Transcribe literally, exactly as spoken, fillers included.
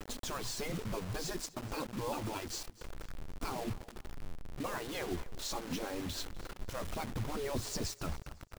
to receive the visits of the Lovelace. Oh, where are you, son James, to reflect upon your sister?